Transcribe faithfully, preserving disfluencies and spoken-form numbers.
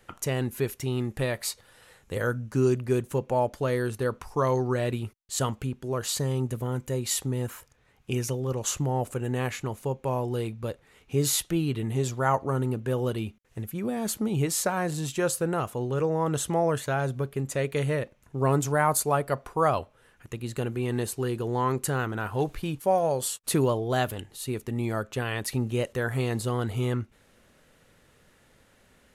ten, fifteen picks. They're good, good football players. They're pro-ready. Some people are saying Devontae Smith is a little small for the National Football League, but his speed and his route running ability, and if you ask me, his size is just enough. A little on the smaller size, but can take a hit. Runs routes like a pro. I think he's going to be in this league a long time, and I hope he falls to eleven. See if the New York Giants can get their hands on him.